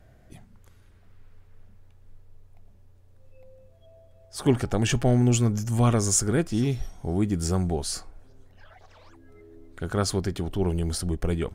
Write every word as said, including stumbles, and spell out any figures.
Сколько там? Еще, по-моему, нужно два раза сыграть, и выйдет зомбосс. Как раз вот эти вот уровни мы с тобой пройдем.